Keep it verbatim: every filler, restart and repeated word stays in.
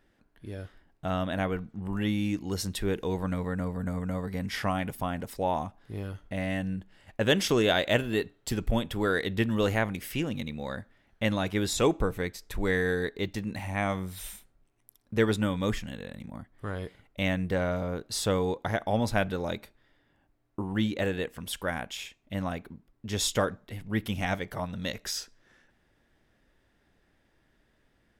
Yeah. Um, and I would re-listen to it over and over and over and over and over again, trying to find a flaw. Yeah. And eventually I edited it to the point to where it didn't really have any feeling anymore. And like it was so perfect to where it didn't have, there was no emotion in it anymore. Right. And uh, so I almost had to like re-edit it from scratch and like just start wreaking havoc on the mix.